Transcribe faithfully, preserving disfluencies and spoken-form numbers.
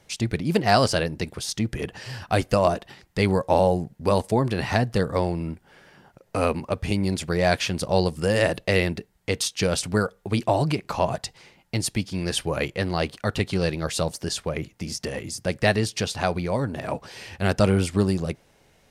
stupid. Even Alice I didn't think was stupid. I thought they were all well-formed and had their own um, opinions, reactions, all of that. And it's just where we all get caught in speaking this way and like articulating ourselves this way these days. Like that is just how we are now. And I thought it was really like